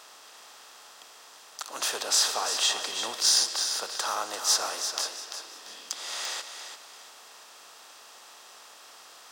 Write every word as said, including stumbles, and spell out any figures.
und für das Falsche genutzt, vertane Zeit.